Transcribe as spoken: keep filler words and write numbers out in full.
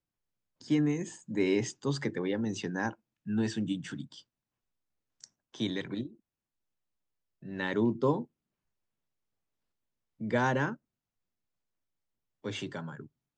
¿Quiénes de estos que te voy a mencionar no es un Jinchuriki? Killer Bill, Naruto, Gara o Shikamaru.